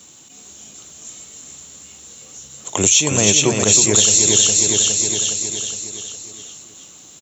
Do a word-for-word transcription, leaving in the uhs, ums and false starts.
включи на ютуб кассирши